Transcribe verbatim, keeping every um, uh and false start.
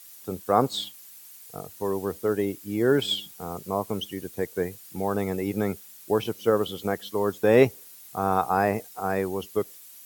in France uh, for over thirty years. Uh, Malcolm's due to take the morning and evening worship services next Lord's Day. Uh, I I was booked